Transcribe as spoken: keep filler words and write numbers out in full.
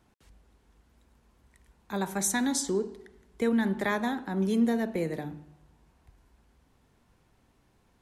A la façana sud té una entrada amb llinda de pedra.